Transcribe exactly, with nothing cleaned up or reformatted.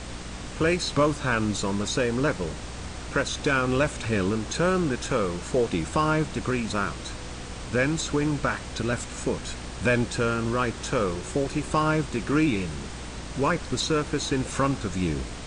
Place both hands on the same level. Press down left heel and turn the toe forty-five degrees out. Then swing back to left foot, then turn right toe forty-five degree in. Wipe the surface in front of you.